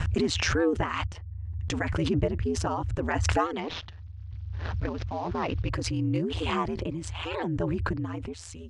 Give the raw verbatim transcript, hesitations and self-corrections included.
It is true that, directly he bit a piece off, the rest vanished. But it was all right because he knew he had it in his hand, though he could neither see